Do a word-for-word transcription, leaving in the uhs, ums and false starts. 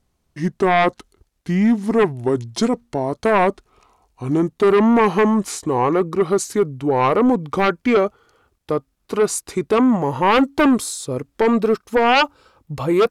हितात् तीव्रवज्रपातात् अनन्तरम् अहं स्नानगृहस्य द्वारम् उद्घाट्य तत्र स्थितं महान्तं सर्पं दृष्ट्वा भयत्